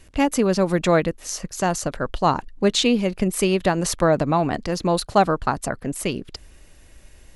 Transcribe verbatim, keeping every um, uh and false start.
Patsy was overjoyed at the success of her plot, which she had conceived on the spur of the moment, as most clever plots are conceived.